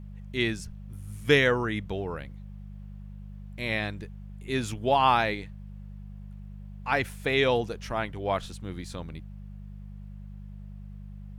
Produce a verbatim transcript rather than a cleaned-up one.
is very boring, and is why I failed at trying to watch this movie so many